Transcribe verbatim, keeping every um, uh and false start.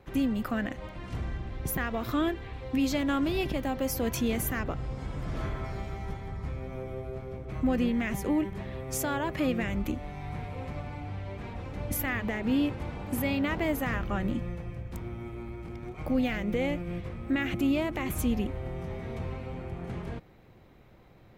تقدیم می کند. صبا خان، ویژه‌نامه کتاب صوتی صبا. مدیر مسئول سارا پیوندی. سردبیر زینب زرقانی. گوینده مهدیه بصیری.